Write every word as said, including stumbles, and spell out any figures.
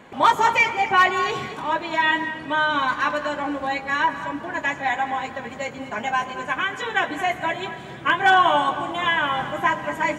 म सचेत नेपाली अभियानमा आबद्ध रहनुभएका सम्पूर्ण दाजुभाइहरूलाई म एकदम हृदयदेखि धन्यवाद दिन चाहन्छु र विशेष गरी हाम्रो पुण्य प्रसाद प्रसाद